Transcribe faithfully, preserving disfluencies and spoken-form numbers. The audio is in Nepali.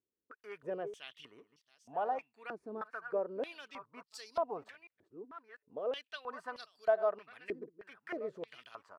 एकजना साथीले मलाई कुरा समाप्त गर्नै नदी बिचैमा बोल्छ। मलाई त उनीसँग कुरा गर्नु भन्ने बित्तिकै रिस उठ्न थाल्छ।